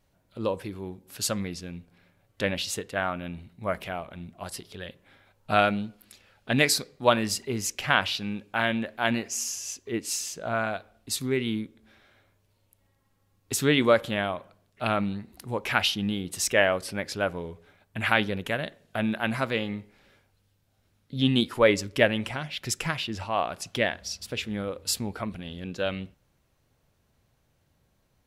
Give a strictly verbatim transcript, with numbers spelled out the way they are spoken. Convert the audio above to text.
A lot of people, for some reason, don't actually sit down and work out and articulate. Um, and next one is is cash, and and and it's it's uh, it's really it's really working out um, what cash you need to scale to the next level and how you're going to get it, and and having unique ways of getting cash, because cash is hard to get, especially when you're a small company. And um,